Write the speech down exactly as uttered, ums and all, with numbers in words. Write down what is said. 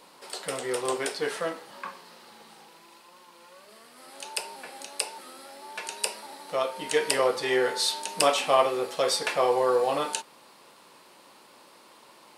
It's going to be a little bit different, but you get the idea. It's much harder to place the car where I want it.